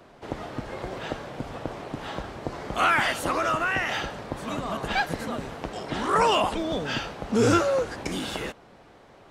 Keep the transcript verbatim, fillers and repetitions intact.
い、そこのお前。次は。